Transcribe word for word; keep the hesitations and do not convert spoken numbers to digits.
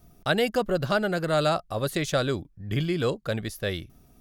అనేక ప్రధాన నగరాల అవశేషాలు ఢిల్లీలో కనిపిస్తాయి.